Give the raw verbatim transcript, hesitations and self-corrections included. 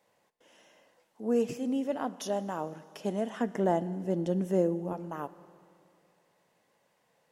Well i ni fynd adre nawr cyn i'r rhaglen fynd yn fyw am naw.